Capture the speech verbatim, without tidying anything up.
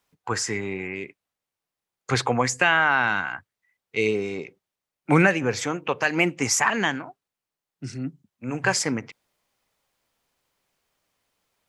pues, eh, pues como esta, eh, una diversión totalmente sana, ¿no? Ujú. Nunca se metió